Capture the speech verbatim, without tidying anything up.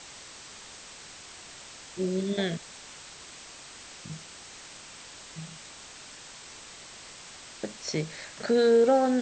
อืม그치. 그런